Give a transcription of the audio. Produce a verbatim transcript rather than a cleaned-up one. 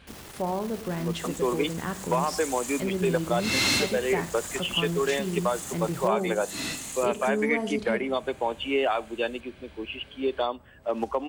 वहाँ पे मौजूद मिसाइल अफराद ने सबसे पहले बस के शीशे तोड़े हैं, उसके बाद बस को आग लगा दी। फायर ब्रिगेड की गाड़ी वहाँ पे पहुंची है, आग बुझाने की उसने कोशिश की है, काम मुकम्मल